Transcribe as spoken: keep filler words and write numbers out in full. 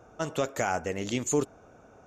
Quanto accade negli infortuni